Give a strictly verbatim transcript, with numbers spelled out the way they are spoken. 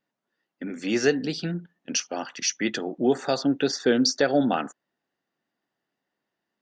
Im Wesentlichen entsprach die spätere Urfassung des Films der Romanvorlage.